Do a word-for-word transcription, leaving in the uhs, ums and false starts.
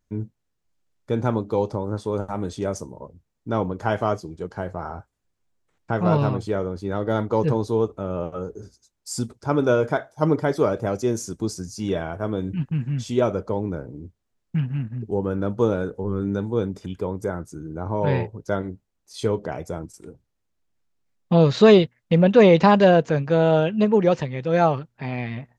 跟他们沟通，他说他们需要什么，那我们开发组就开发开发他们需要的东西，哦、然后跟他们沟通说，呃，实他们的开他们开出来的条件实不实际啊？他们需要的功能，嗯嗯嗯，我们能不能我们能不能提供这样子，然后这样修改这样子。哦，所以你们对他的整个内部流程也都要，哎、